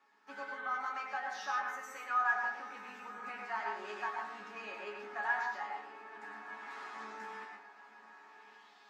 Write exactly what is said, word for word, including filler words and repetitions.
तो पुलवामा में कल शाम से सेना और आतंकियों के बीच मुठभेड़ जारी, एक आतंकी ढेर, एक की तलाश जारी।